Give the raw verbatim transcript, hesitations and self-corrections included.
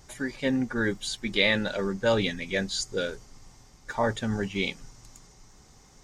African groups began a rebellion against the Khartoum regime.